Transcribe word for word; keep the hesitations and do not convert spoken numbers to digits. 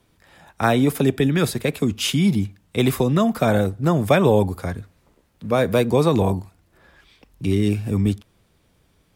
Aí eu falei pra ele, meu, você quer que eu tire? Ele falou, não, cara, não, vai logo, cara. Vai, vai goza logo. E eu meti